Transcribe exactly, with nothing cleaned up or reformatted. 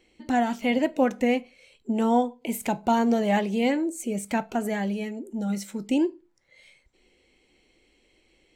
para hacer deporte, no escapando de alguien. Si escapas de alguien, no es footing.